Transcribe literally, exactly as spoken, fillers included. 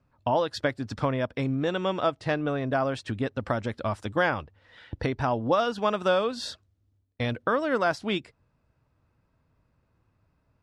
all expected to pony up a minimum of ten million dollars to get the project off the ground. PayPal was one of those, and earlier last week,